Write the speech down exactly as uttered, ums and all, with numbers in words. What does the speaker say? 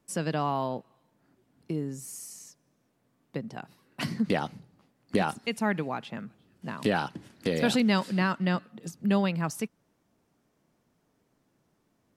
of it all is been tough. Yeah. Yeah. It's, it's hard to watch him now. Yeah. yeah Especially yeah. now, now, now, knowing how sick